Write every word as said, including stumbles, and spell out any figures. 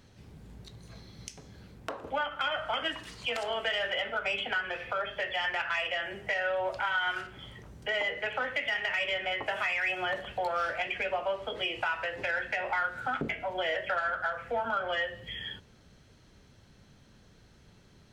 Well, I'll, I'll just give a little bit of information on the first agenda item. So um, the, the first agenda item is the hiring list for entry-level police officer. So our current list, or our, our former list,